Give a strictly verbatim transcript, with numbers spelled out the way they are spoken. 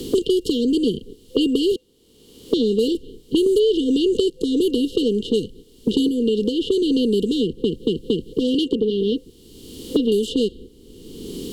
चांदनी Hindi romantic comedy film है જેનું નિર્દેશન અને નિર્માણ કોણિક દ્વારા કર્યું છે.